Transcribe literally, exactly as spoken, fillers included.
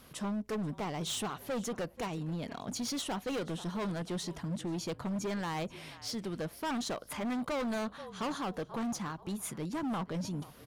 充跟我们带来耍废这个概念哦。其实耍废有的时候呢，就是腾出一些空间来，适度的放手，才能够呢好好的观察彼此的样貌跟性